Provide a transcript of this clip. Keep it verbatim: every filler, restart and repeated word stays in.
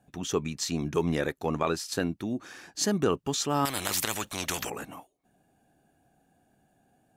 působícím domě rekonvalescentů, jsem byl poslán na zdravotní dovolenou.